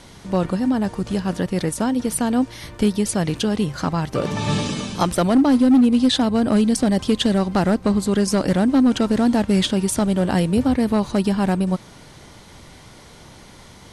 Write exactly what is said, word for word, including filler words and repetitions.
بارگاه ملکوتی حضرت رضا علیه السلام طی سال جاری خبر داد. همزمان با ایام نیمه شعبان آیین سنتی چراغ برات با حضور زائران و مجاوران در بهشت‌های ثامن الائمه و رواق‌های حرم